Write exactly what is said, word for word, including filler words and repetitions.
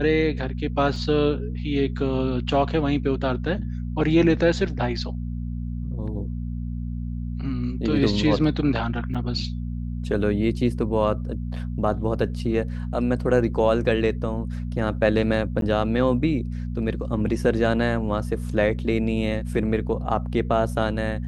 मेरे घर के पास ही एक चौक है, वहीं पे उतारता है और ये लेता है सिर्फ ढाई सौ। ओह, हम्म, तो ये तो इस चीज बहुत। में तुम ध्यान रखना बस। चलो ये चीज़ तो बहुत बात बहुत अच्छी है। अब मैं थोड़ा रिकॉल कर लेता हूँ कि हाँ, पहले मैं पंजाब में हूँ अभी, तो मेरे को अमृतसर जाना है, वहाँ से फ़्लाइट लेनी है, फिर मेरे को आपके पास आना है,